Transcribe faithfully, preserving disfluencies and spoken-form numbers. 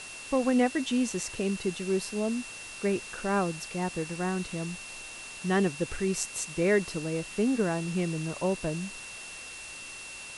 For whenever Jesus came to Jerusalem, great crowds gathered around him. None of the priests dared to lay a finger on him in the open.